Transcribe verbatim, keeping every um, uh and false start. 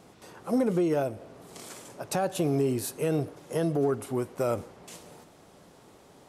I'm going to be uh, attaching these in inboards with uh,